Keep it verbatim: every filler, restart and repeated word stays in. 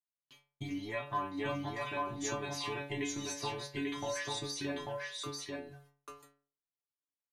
Il y a un lien entre la consommation et l'existence et les branches sociales.